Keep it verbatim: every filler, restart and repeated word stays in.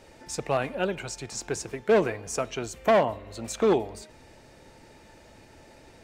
supplying electricity to specific buildings such as farms and schools.